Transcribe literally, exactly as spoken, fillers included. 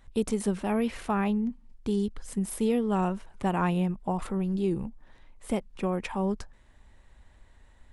It is a very fine, deep, sincere love that I am offering you, said George Holt.